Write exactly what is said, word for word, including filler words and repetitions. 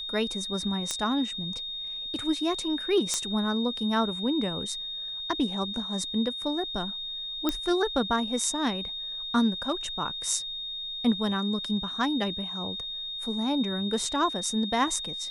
Great as was my astonishment, it was yet increased when, on looking out of windows, I beheld the husband of Philippa, with Philippa by his side, on the coach-box, and when on looking behind I beheld Philander and Gustavus in the basket.